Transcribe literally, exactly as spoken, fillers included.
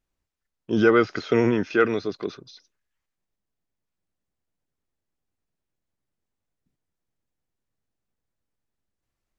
Y ya ves que son un infierno esas cosas.